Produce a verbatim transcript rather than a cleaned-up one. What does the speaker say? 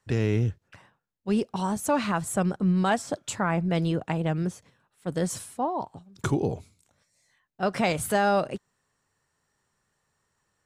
day. We also have some must-try menu items for this fall. Cool. Okay, so